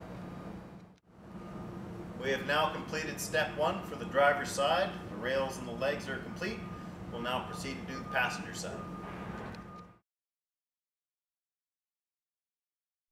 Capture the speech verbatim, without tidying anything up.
We have now completed step one for the driver's side. The rails and the legs are complete. We'll now proceed to do the passenger side.